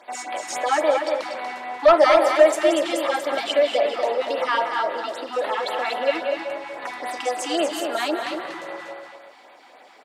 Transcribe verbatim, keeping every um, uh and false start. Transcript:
Let's get started. Well guys, firstly you just have to make sure that you already have our keyboard apps right here. As you can see, it's mine.